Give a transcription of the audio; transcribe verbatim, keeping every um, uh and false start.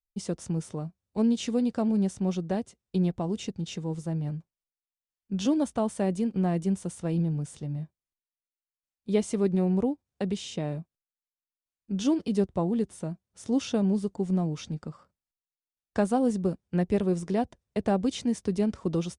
несет смысла, он ничего никому не сможет дать и не получит ничего взамен. Джун остался один на один со своими мыслями. «Я сегодня умру, обещаю». Джун идет по улице, слушая музыку в наушниках. Казалось бы, на первый взгляд, это обычный студент художественного